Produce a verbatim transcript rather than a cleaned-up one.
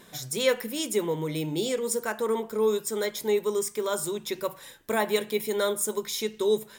Где к видимому ли миру, за которым кроются ночные вылазки лазутчиков, проверки финансовых счетов,